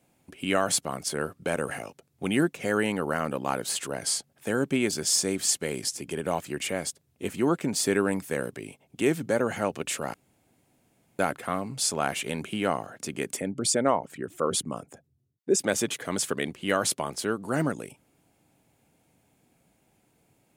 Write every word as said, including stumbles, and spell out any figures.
P R sponsor, BetterHelp. When you're carrying around a lot of stress, therapy is a safe space to get it off your chest. If you're considering therapy, give BetterHelp a try. Dot com slash NPR to get ten percent off your first month. This message comes from N P R sponsor Grammarly.